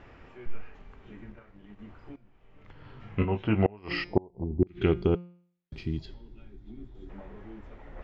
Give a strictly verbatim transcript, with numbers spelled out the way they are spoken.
Ну ты можешь что в дырке это учить.